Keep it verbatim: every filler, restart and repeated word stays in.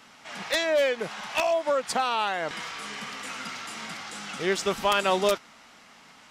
in overtime. Here's the final look.